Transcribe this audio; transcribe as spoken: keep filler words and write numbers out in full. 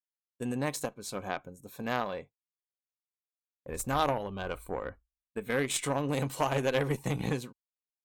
Then the next episode happens, the finale. And it's not all a metaphor. They very strongly imply that everything is